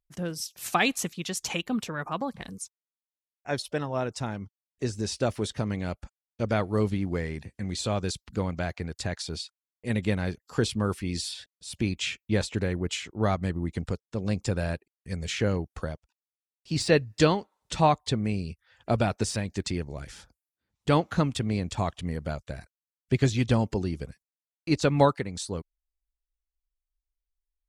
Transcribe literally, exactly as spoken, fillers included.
those fights if you just take them to Republicans. I've spent a lot of time as this stuff was coming up about Roe v. Wade, and we saw this going back into Texas. And again, I, Chris Murphy's speech yesterday, which, Rob, maybe we can put the link to that in the show prep. He said, don't talk to me about the sanctity of life. Don't come to me and talk to me about that because you don't believe in it. It's a marketing slogan.